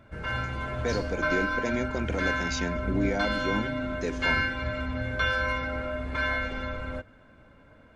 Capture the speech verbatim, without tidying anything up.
pero perdió el premio contra la canción We Are Young de Fun.